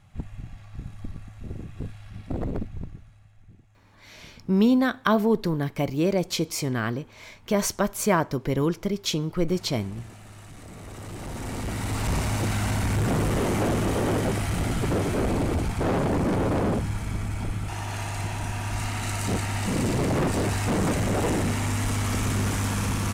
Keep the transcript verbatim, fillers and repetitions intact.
Mina ha avuto una carriera eccezionale che ha spaziato per oltre cinque decenni.